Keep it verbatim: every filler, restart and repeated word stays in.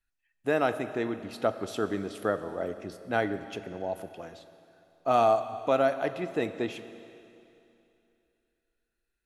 then I think they would be stuck with serving this forever, right? Because now you're the chicken and waffle place. Uh, but I, I do think they should